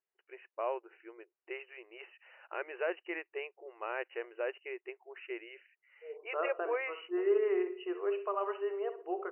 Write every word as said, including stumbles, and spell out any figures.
principal do filme desde o início, a amizade que ele tem com o Matt, a amizade que ele tem com o xerife. E depois... Você tirou as palavras da minha boca.